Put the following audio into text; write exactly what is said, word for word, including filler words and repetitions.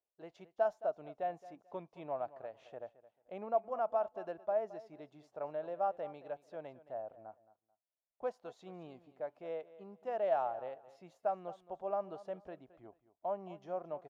Le città statunitensi continuano a crescere e in una buona parte del paese si registra un'elevata emigrazione interna. Questo significa che intere aree si stanno spopolando sempre di più, ogni giorno che